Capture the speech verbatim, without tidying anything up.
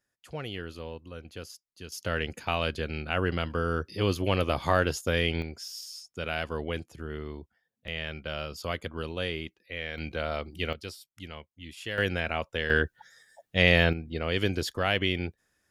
twenty years old and just just starting college. And I remember it was one of the hardest things that I ever went through. And uh, so I could relate. And, um, you know, just, you know, you sharing that out there and, you know, even describing